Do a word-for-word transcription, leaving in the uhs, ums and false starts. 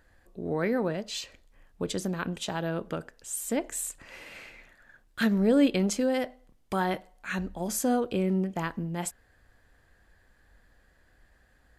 Warrior Witch, Witches of Mountain Shadow, book six. I'm really into it, but I'm also in that mess.